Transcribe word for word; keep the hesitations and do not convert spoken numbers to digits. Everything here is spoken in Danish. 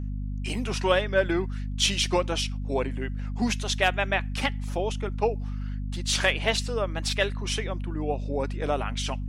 Inden du slår af med at løbe ti sekunders hurtigt løb. Husk, der skal være markant forskel på de tre hastigheder. Man skal kunne se, om du løber hurtigt eller langsomt.